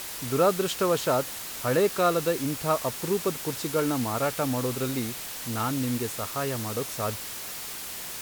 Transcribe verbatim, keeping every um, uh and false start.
ದುರದೃಷ್ಟವಶಾತ್ ಹಳೇ ಕಾಲದ ಇಂಥ ಅಪ್ರೂಪದ್ ಕುರ್ಚಿಗಳ್ನ ಮಾರಾಟ ಮಾಡೋದ್ರಲ್ಲಿ ನಾನ್ ನಿಮ್ಗೆ ಸಹಾಯ ಮಾಡೋಕ್ ಸಾಧ್ಯ